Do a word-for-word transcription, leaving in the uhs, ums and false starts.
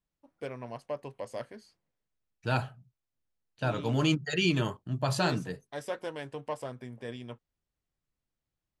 pero nomás para tus pasajes. Claro, claro, como un Y interino, un es pasante. exactamente un pasante interino.